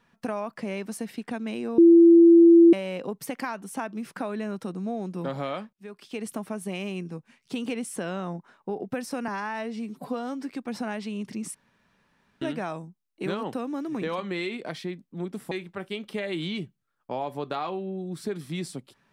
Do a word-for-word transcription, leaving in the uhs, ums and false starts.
troca, e aí você fica meio é, obcecado, sabe? Em ficar olhando todo mundo. Uhum. Ver o que, que eles estão fazendo, quem que eles são, o, o personagem, quando que o personagem entra em... Hum. Legal. Eu Não, tô amando muito. Eu amei, achei muito foda. Pra quem quer ir, ó, vou dar o, o serviço aqui.